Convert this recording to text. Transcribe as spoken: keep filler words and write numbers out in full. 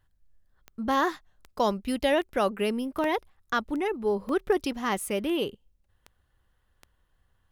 বাহ! কম্পিউটাৰত প্ৰগ্ৰেমিং কৰাত আপোনাৰ বহুত প্ৰতিভা আছে দেই।